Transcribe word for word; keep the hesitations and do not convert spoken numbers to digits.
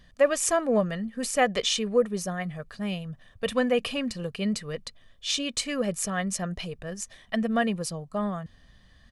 There was some woman who said that she would resign her claim, but when they came to look into it, she too had signed some papers, and the money was all gone.